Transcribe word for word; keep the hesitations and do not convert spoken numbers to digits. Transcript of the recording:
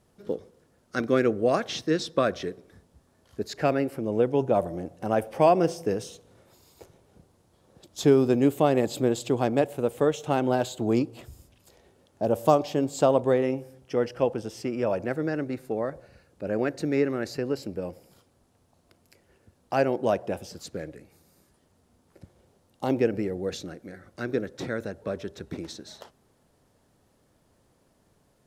I'm going to watch this budget that's coming from the Liberal government, and I've promised this to the new finance minister, who I met for the first time last week at a function celebrating George Cope as a C E O. I'd never met him before, but I went to meet him and I say, listen, Bill, I don't like deficit spending. I'm going to be your worst nightmare. I'm going to tear that budget to pieces.